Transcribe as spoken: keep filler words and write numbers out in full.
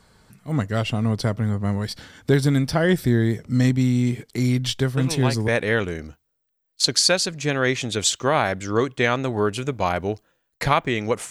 Oh my gosh, I don't know what's happening with my voice. There's an entire theory, maybe age difference here. Like a that heirloom. Successive generations of scribes wrote down the words of the Bible, copying what